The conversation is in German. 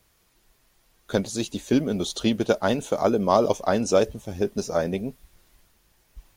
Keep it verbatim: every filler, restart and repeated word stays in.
Könnte sich die Filmindustrie bitte ein für alle Mal auf ein Seitenverhältnis einigen?